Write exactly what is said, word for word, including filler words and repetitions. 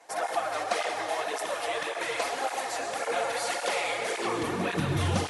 The fuck away, one is looking at me. Notice you came, when alone.